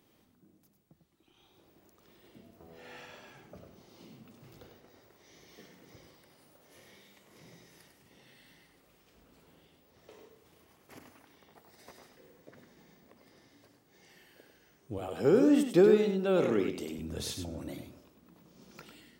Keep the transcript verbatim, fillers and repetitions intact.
Well, who's doing the reading this morning?